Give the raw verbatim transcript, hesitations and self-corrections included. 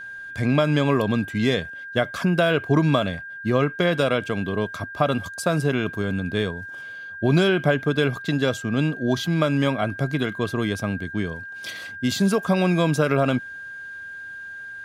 백만 명을 넘은 뒤에 약 한 달 보름 만에 십 배에 달할 정도로 가파른 확산세를 보였는데요. 오늘 발표될 확진자 수는 오십만 명 안팎이 될 것으로 예상되고요. 이 신속 항원 검사를 하는